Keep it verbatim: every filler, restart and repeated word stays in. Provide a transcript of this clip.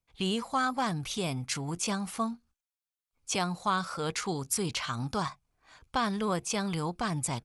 梨花万片逐江风。江花何处最长断？半落江流半在